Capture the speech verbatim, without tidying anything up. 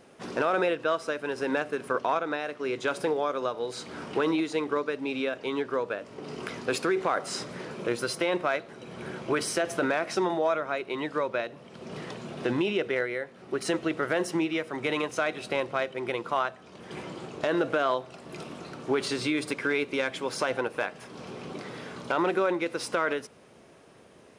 An automated bell siphon is a method for automatically adjusting water levels when using grow bed media in your grow bed. There's three parts. There's the standpipe, which sets the maximum water height in your grow bed. The media barrier, which simply prevents media from getting inside your standpipe and getting caught. And the bell, which is used to create the actual siphon effect. Now I'm going to go ahead and get this started.